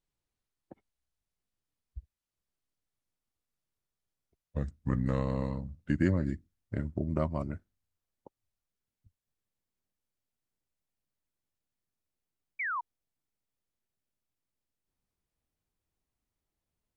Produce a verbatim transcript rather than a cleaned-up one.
Rồi, mình uh, đi tiếp hay gì? Em cũng đau mệt rồi.